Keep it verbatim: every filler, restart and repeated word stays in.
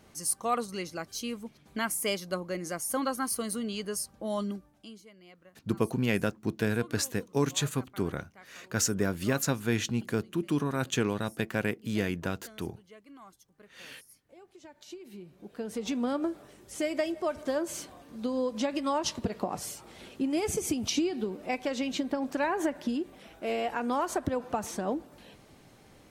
as escolas do Legislativo, na sede da Organização das Nações Unidas, ONU, în Genebra. După cum i-ai dat putere peste orice făptură, ca să dea viața veșnică tuturor acelora pe care i-ai dat tu. Eu que já tive o câncer de mama, sei da importância do diagnóstico precoce. E nesse sentido é que a gente então traz aqui é, a nossa preocupação